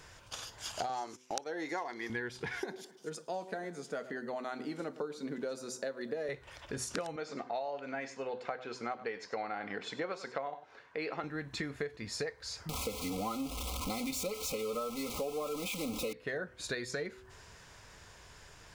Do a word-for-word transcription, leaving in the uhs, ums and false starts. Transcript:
Um, well, there you go. I mean, there's there's all kinds of stuff here going on. Even a person who does this every day is still missing all the nice little touches and updates going on here. So give us a call, eight hundred, two five six, five one nine six. Haylett R V of Coldwater, Michigan. Take care. Stay safe.